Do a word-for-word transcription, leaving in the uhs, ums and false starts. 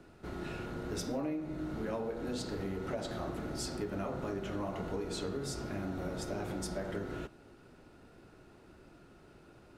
This morning, we all witnessed a press conference given out by the Toronto Police Service and uh, Staff Inspector